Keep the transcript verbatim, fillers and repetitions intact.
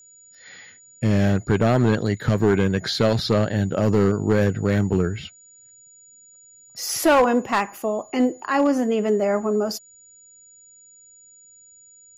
and predominantly covered in Excelsa and other red ramblers. So impactful. And I wasn't even there when most